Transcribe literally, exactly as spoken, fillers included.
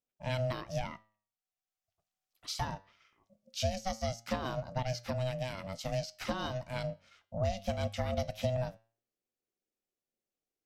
and not yet. So, Jesus is come, but he's coming again. And so he's come, and we can enter into the kingdom of